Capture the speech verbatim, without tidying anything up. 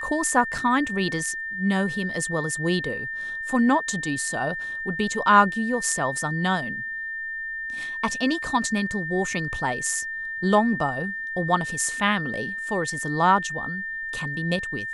course, our kind readers know him as well as we do, for not to do so would be to argue yourselves unknown. At any continental watering place, Longbow, or one of his family, for it is a large one, can be met with.